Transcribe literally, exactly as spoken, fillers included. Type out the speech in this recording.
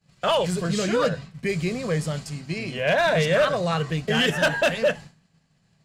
Oh, for you know, sure. You look big anyways on T V. Yeah, There's yeah. not a lot of big guys yeah. on the table.